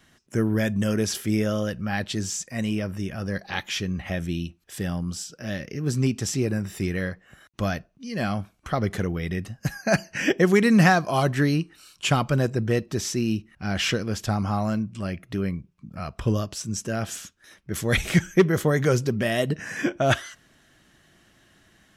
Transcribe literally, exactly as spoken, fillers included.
the Red Notice feel. It matches any of the other action-heavy films. Uh, it was neat to see it in the theater, but, you know, probably could have waited. If we didn't have Audrey chomping at the bit to see uh, shirtless Tom Holland, like, doing uh, pull-ups and stuff before he, before he goes to bed, uh,